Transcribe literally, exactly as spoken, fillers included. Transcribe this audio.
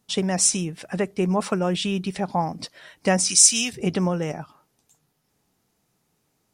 et massive avec des morphologies différentes d'incisive et de molaire.